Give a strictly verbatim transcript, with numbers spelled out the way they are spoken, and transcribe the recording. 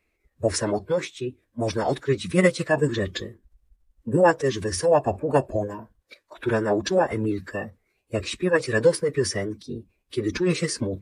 bo w samotności można odkryć wiele ciekawych rzeczy. Była też wesoła papuga Pola, która nauczyła Emilkę, jak śpiewać radosne piosenki, kiedy czuje się smutna.